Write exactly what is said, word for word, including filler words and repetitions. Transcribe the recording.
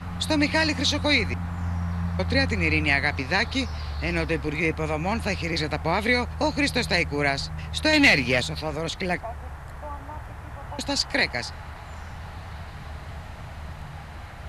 στο Μιχάλη Χρυσοκοΐδη. Το τρία την Ειρήνη Αγαπηδάκη, ενώ το Υπουργείο Υποδομών θα χειρίζεται από αύριο ο Χρήστος Ταϊκούρας. Στο Ενέργειας ο Θόδωρος Κυλακός, στα Σκρέκας.